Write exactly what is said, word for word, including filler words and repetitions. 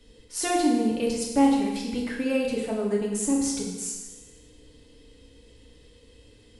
Certainly it is better if he be created from a living substance.